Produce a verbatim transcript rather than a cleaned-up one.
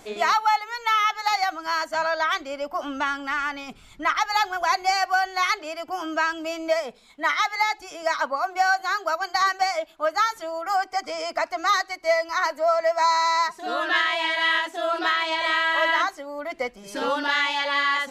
يا أول من نعبلا يا مغاسل عندي لكم بان ناني نعبلا من ونبون عندي لكم بان مني نعبلا تيغا بوم بيوزان ووندامي وزان سورو تتي كتمات تنغازولبا سوما يلا سوما يلا وزان سورو تتي سوما يلا